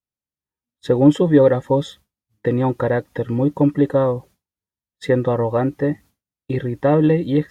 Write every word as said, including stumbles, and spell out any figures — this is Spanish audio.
Según sus biógrafos, tenía un carácter muy complicado, siendo arrogante, irritable y extraño.